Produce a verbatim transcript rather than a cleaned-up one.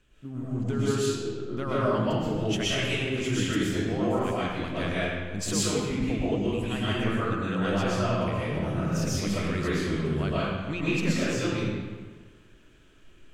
There's, there are multiple check-in industries that glorify people like that, and so, so many people look behind the curtain and realize, oh, okay, well, that seems like a crazy way to live. We need to get that silly.